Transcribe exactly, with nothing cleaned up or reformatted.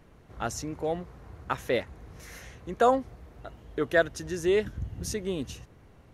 assim como a fé. Então, eu quero te dizer o seguinte: